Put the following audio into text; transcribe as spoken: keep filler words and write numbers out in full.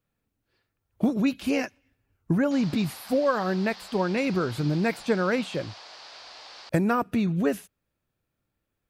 We can't really be for our next door neighbors and the next generation and not be with